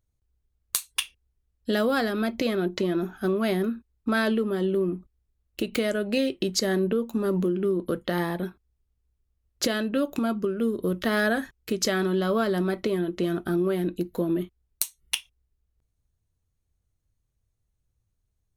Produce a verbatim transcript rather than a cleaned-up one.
Lawala matino tino angwen ma alum alum kiketogi i canduk ma bulu otara. Canduk ma bulu otara kicano lawala matino tino angwen i kome.